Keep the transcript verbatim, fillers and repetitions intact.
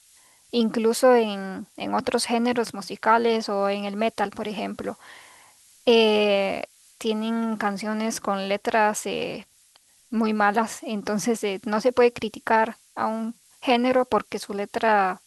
incluso en, en otros géneros musicales o en el metal, por ejemplo. Eh, tienen canciones con letras eh, muy malas, entonces eh, no se puede criticar a un género porque su letra